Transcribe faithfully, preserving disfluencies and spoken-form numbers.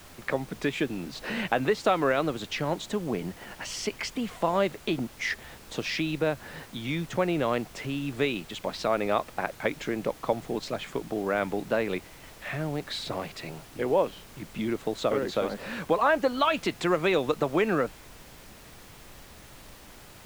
competitions. And this time around, there was a chance to win a sixty-five inch Toshiba U twenty-nine T V just by signing up at patreon.com forward slash football ramble daily. How exciting. It was. You beautiful so-and-sos. Well, I'm delighted to reveal that the winner of